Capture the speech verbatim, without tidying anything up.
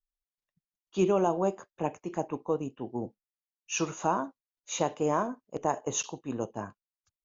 Kirol hauek praktikatuko ditugu: surfa, xakea eta esku-pilota.